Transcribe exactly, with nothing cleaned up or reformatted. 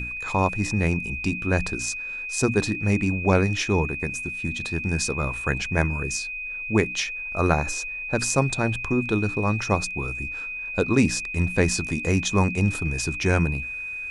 carve his name in deep letters so that it may be well insured against the fugitiveness of our French memories, which, alas, have sometimes proved a little untrustworthy, at least in face of the age-long infamies of Germany.